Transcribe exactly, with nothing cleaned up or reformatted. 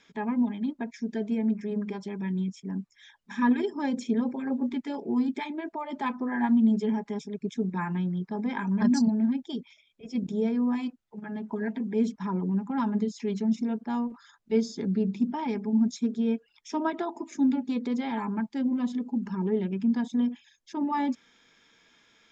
আমার মনে নেই, বাট সুতা দিয়ে আমি ড্রিম ক্যাচার বানিয়েছিলাম। ভালোই হয়েছিল। পরবর্তীতে ওই টাইমের পরে তারপর আর আমি নিজের হাতে আসলে কিছু বানাইনি। তবে আমার না আচ্ছা। মনে হয় কি, এই যে ডিআইওয়াই মানে করাটা বেশ ভালো, মনে করো আমাদের সৃজনশীলতাও বেশ বৃদ্ধি পায়, এবং হচ্ছে গিয়ে সময়টাও খুব সুন্দর কেটে যায়। আর আমার তো এগুলো আসলে খুব ভালোই লাগে, কিন্তু আসলে সময়